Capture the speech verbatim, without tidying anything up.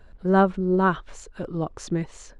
Love laughs at locksmiths.